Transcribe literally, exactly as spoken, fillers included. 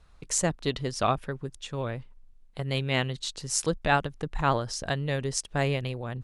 accepted his offer with joy, and they managed to slip out of the palace unnoticed by anyone.